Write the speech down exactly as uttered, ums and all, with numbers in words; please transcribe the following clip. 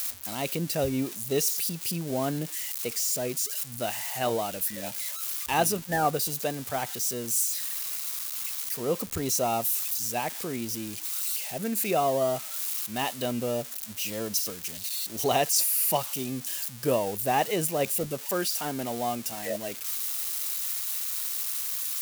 And I can tell you, this P P one excites the hell out of me. Yeah. As of now, this has been in practices. Kirill Kaprizov, Zach Parise, Kevin Fiala, Matt Dumba, Jared Spurgeon. Let's fucking go. That is, like, for the first time in a long time, yeah. like...